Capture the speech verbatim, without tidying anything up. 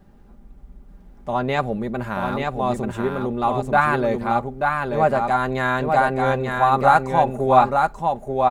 ตอนนี้ผมมีปัญหาตอนนี้ผมมีปัญหาชีวิตมันลุมเร้าทุกด้านเลยครับทุกด้านเลยไม่ว่าจากการงานการเงินความรักครอบครัวรักครอบครัว